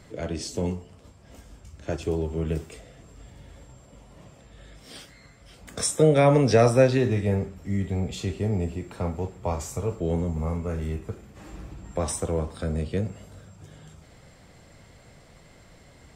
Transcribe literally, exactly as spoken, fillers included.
Ariston котелы бөлек. Қыстың қамын жазда же деген үйдің іші екен, неке компот бастырып, оны мынандай етіп бастырып атқан екен.